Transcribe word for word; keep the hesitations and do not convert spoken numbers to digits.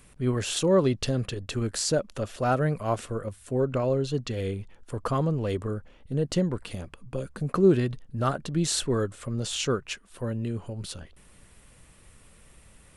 We were sorely tempted to accept the flattering offer of four dollars a day for common labor in a timber camp, but concluded not to be swerved from the search for a new home site.